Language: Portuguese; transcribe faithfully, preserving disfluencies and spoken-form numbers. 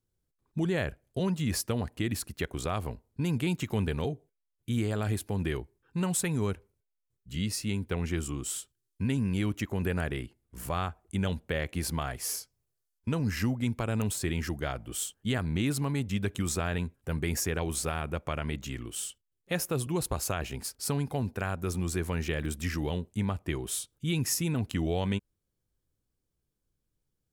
Mulher, onde estão aqueles que te acusavam? Ninguém te condenou? E ela respondeu: Não, Senhor. Disse então Jesus: Nem eu te condenarei. Vá e não peques mais. Não julguem para não serem julgados, e a mesma medida que usarem também será usada para medi-los. Estas duas passagens são encontradas nos evangelhos de João e Mateus, e ensinam que o homem